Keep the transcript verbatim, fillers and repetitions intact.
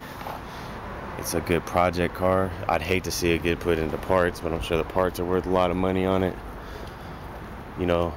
It's a good project car. I'd hate to see it get put into parts, but I'm sure the parts are worth a lot of money on it. You know,